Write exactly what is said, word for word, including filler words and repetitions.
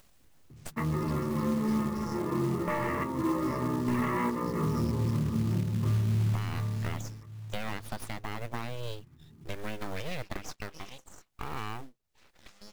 A sociedade vai diminuir drasticamente. Ah,